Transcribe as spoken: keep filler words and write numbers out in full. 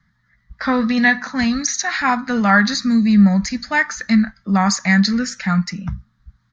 Covina claims to have the largest movie multiplex in Los Angeles County.